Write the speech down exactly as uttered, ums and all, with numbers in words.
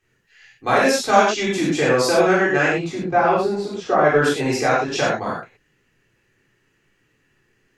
Midas Talks YouTube channel, seven hundred ninety-two thousand subscribers, and he's got the check mark.